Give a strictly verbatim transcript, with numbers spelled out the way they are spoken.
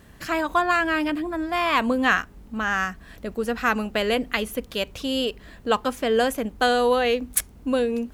ใครเขาก็ลางานกันทั้งนั้นแหละมึงอ่ะมาเดี๋ยวกูจะพามึงไปเล่นไอซ์สเก็ตที่ Rockefeller Center เว้ยมึง